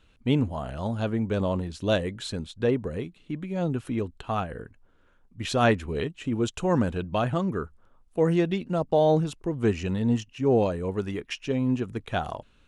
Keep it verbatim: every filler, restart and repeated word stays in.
Meanwhile, having been on his legs since daybreak, he began to feel tired, besides which he was tormented by hunger, for he had eaten up all his provision in his joy over the exchange of the cow.